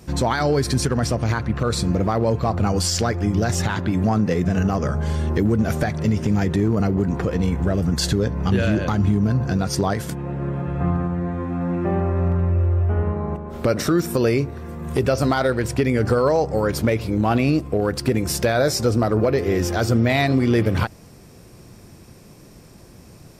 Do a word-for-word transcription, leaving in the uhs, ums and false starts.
So I always consider myself a happy person, but if I woke up and I was slightly less happy one day than another, it wouldn't affect anything I do, and I wouldn't put any relevance to it. I'm, yeah, hu yeah. I'm human, and that's life. But truthfully, it doesn't matter if it's getting a girl, or it's making money, or it's getting status. It doesn't matter what it is. As a man, we live in high